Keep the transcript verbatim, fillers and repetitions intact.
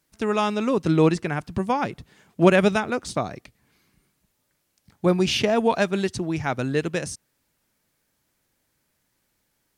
have to rely on the Lord. The Lord is going to have to provide, whatever that looks like. When we share whatever little we have, a little bit of